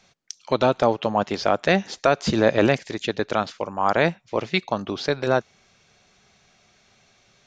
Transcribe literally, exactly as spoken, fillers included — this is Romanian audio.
Odată automatizate, stațiile electrice de transformare vor fi conduse de la